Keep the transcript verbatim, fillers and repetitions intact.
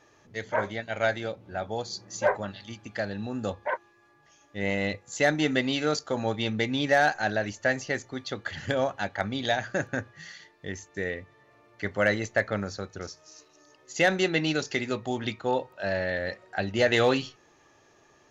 de Freudiana Radio, la voz psicoanalítica del mundo. Eh, sean bienvenidos, como bienvenida a la distancia escucho, creo, a Camila, este, que por ahí está con nosotros. Sean bienvenidos, querido público, eh, al día de hoy,